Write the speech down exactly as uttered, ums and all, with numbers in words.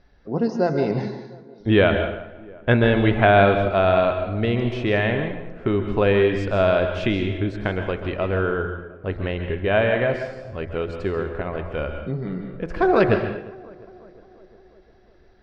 What does that mean? Yeah. And then we have uh, Ming Chiang, who plays uh, Chi, who's kind of like the other like main good guy, I guess. Like those two are kind of like the. Mm-hmm. It's kind of like a